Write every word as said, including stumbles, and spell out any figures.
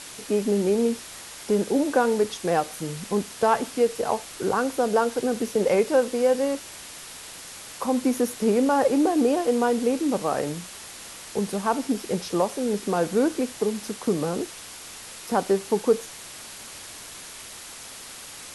begegnen, nämlich den Umgang mit Schmerzen. Und da ich jetzt ja auch langsam, langsam ein bisschen älter werde, kommt dieses Thema immer mehr in mein Leben rein. Und so habe ich mich entschlossen, mich mal wirklich darum zu kümmern. Ich hatte vor kurzem